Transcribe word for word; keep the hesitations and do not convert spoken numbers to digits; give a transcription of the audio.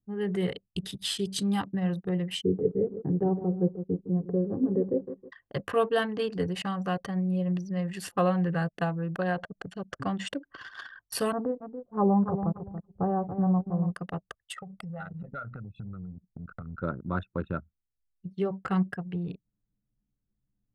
O dedi, "iki kişi için yapmıyoruz böyle bir şey." dedi. Hani, "Daha fazla kişi için yapıyoruz ama" dedi. "E, problem değil." dedi. "Şu an zaten yerimiz mevcut." falan dedi hatta böyle bayağı tatlı tatlı konuştuk. Sonra biz salon kapattık. Bayağı sinema salonu kapattık. Çok güzeldi. Kız arkadaşınla mı gittin kanka baş başa? Yok kanka bir